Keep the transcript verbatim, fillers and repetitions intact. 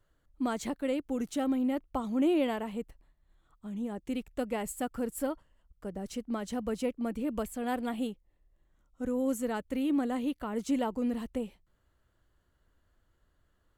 माझ्याकडे पुढच्या महिन्यात पाहुणे येणार आहेत आणि अतिरिक्त गॅसचा खर्च कदाचित माझ्या बजेटमध्ये बसणार नाही. रोज रात्री मला ही काळजी लागून राहते.